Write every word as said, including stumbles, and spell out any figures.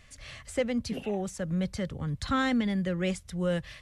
seventy-four submitted on time, and then the rest were